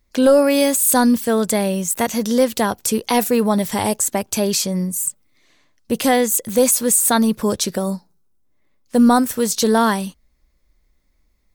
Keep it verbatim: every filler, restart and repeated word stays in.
Glorious sun-filled days that had lived up to every one of her expectations. Because this was sunny Portugal. The month was July.